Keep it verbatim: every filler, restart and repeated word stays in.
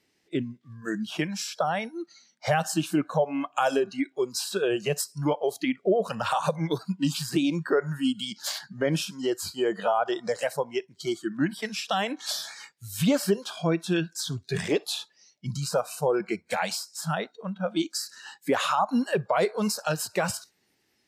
in Münchenstein. Herzlich willkommen alle, die uns äh, jetzt nur auf den Ohren haben und nicht sehen können, wie die Menschen jetzt hier gerade in der reformierten Kirche Münchenstein. Wir sind heute zu dritt in dieser Folge Geistzeit unterwegs. Wir haben bei uns als Gast